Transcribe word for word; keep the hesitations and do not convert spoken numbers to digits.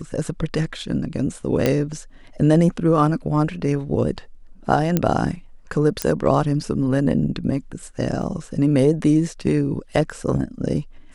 as a protection against the waves, and then he threw on a quantity of wood. By and by, Calypso brought him some linen to make the sails, and he made these too excellently,